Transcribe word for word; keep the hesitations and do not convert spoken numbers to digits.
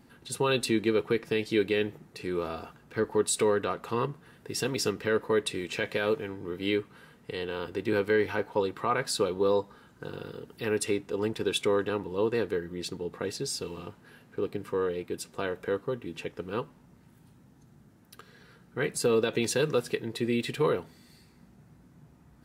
Just wanted to give a quick thank you again to uh, paracord store dot com. They sent me some paracord to check out and review, and uh, they do have very high quality products, so I will uh, annotate the link to their store down below. They have very reasonable prices, so uh, if you're looking for a good supplier of paracord, do check them out. Alright, so that being said, let's get into the tutorial.